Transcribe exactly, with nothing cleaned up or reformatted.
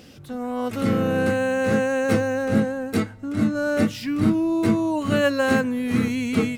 Le jour et la nuit